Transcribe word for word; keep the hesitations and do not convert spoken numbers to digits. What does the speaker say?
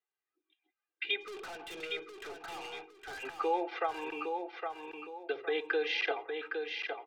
People continue to come and go from go from the baker's shop. Baker's shop.